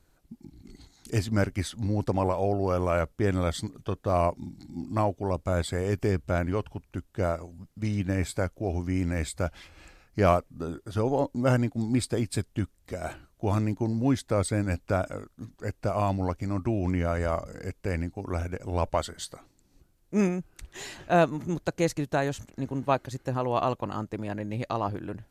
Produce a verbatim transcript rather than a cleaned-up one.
esimerkiksi muutamalla oluella ja pienellä tota, naukulla pääsee eteenpäin. Jotkut tykkää viineistä, kuohuviineistä. Ja se on vähän niin kuin mistä itse tykkää, kunhan niin kuin muistaa sen, että, että aamullakin on duunia ja ettei niin kuin lähde lapasesta. Mm. Ö, mutta keskitytään, jos niin kuin vaikka sitten haluaa Alkon antimia, niin niihin alahyllyn